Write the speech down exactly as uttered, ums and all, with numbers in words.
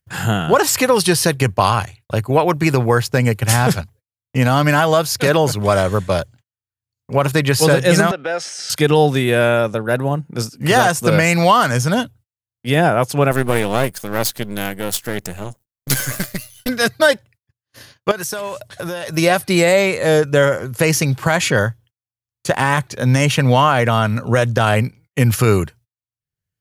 Huh. What if Skittles just said goodbye? Like, what would be the worst thing that could happen? You know, I mean, I love Skittles, whatever, but what if they just well, said, isn't you know, the best Skittle the uh, the red one? Is, yeah, it's the, the main one, isn't it? Yeah, that's what everybody likes. The rest can uh, go straight to hell. Like, but so the the F D A, uh, they're facing pressure to act nationwide on red dye in food.